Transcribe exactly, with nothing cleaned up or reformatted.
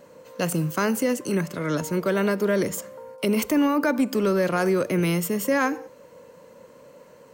las infancias y nuestra relación con la naturaleza. En este nuevo capítulo de Radio M S C A